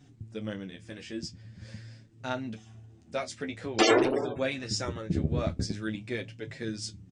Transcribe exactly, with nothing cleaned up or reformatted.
the moment it finishes, and that's pretty cool. I think the way this sound manager works is really good because